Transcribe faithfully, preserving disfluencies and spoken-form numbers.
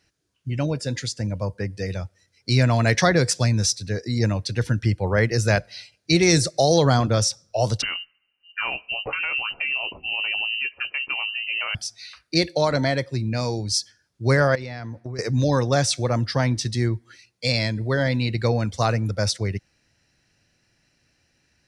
You know what's interesting about big data, you know, and I try to explain this to, you know, to different people, right, is that it is all around us all the time. It automatically knows where I am, more or less what I'm trying to do, and where I need to go in plotting the best way to